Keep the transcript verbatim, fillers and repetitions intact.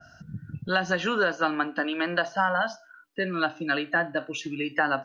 Les ajudes del manteniment de sales tenen la finalitat de possibilitar la